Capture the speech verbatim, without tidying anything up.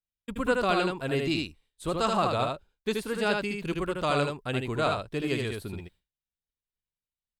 త్రిపుట తాళం అనేది స్వతహాగా తిస్ర జాతి త్రిపుట తాళం అని కూడా తెలియజేస్తుంది.